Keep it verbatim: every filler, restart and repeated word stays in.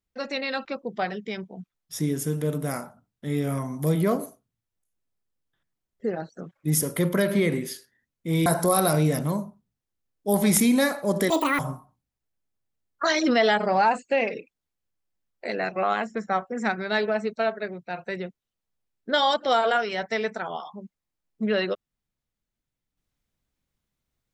Algo tiene lo que ocupar el tiempo. Sí, eso es verdad. Eh, um, ¿voy yo? Sí, basta. Listo. ¿Qué prefieres? Eh, a toda la vida, ¿no? ¿Oficina o teletrabajo? Ay, me la robaste. Me la robaste. Estaba pensando en algo así para preguntarte yo. No, toda la vida teletrabajo. Yo digo,